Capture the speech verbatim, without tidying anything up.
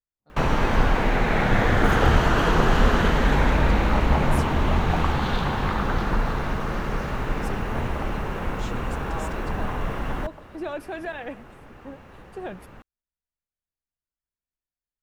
我公交车站，这很。